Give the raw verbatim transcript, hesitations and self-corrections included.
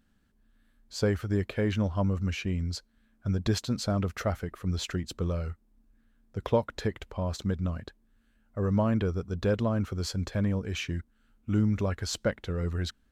save for the occasional hum of machines and the distant sound of traffic from the streets below. The clock ticked past midnight, a reminder that the deadline for the centennial issue loomed like a spectre over his